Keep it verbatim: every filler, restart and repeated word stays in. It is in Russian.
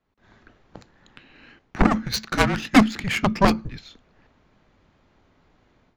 Поезд королевский шотландец.